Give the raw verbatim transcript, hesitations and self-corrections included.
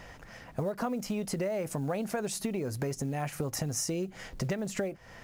And we're coming to you today from Rainfeather Studios based in Nashville, Tennessee, to demonstrate